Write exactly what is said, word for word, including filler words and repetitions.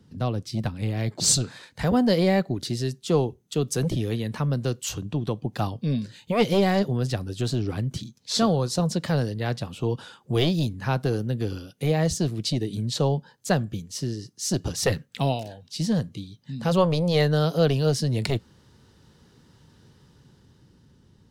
到了几档 A I 股，是台湾的 A I 股其实就就整体而言，他们的纯度都不高。嗯，因为 A I 我们讲的就是软体，像我上次看了人家讲说，微影它的那个 A I 伺服器的营收占比是 百分之四 哦，其实很低。嗯、他说明年呢，二零二四年可以